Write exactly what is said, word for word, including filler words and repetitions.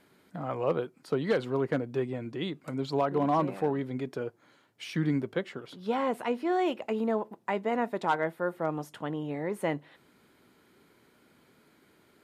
I love it. So you guys really kind of dig in deep. I mean, there's a lot going on before we even get to shooting the pictures. Yes, I feel like, you know, I've been a photographer for almost twenty years, and